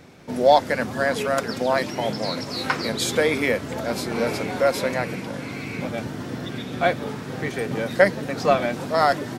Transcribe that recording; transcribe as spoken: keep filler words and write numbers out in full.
Walking and prancing around your blind tomorrow morning and stay hid. That's that's the best thing I can tell you. Okay. All right. Appreciate it, Jeff. Okay. Thanks a lot, man. All right.